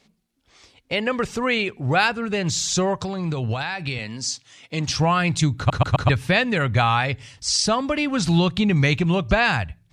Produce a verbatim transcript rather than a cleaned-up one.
And number three, rather than circling the wagons and trying to defend their guy, somebody was looking to make him look bad.